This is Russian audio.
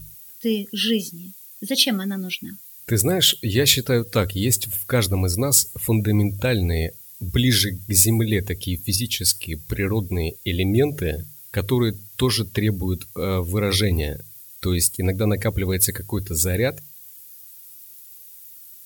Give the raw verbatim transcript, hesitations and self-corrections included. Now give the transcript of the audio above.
ты жизни? Зачем она нужна? Ты знаешь, я считаю так, есть в каждом из нас фундаментальные, ближе к Земле такие физические, природные элементы, которые тоже требуют э, выражения. То есть иногда накапливается какой-то заряд,